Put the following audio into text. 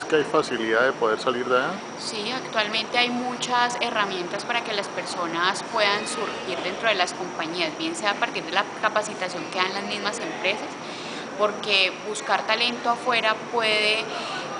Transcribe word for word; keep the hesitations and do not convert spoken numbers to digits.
¿Que hay facilidad de poder salir de allá? Sí, actualmente hay muchas herramientas para que las personas puedan surgir dentro de las compañías, bien sea a partir de la capacitación que dan las mismas empresas, porque buscar talento afuera puede